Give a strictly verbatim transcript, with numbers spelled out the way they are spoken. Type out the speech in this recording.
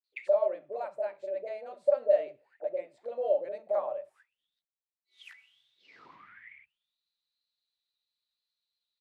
are in blast action again on Sunday against Glamorgan in Cardiff.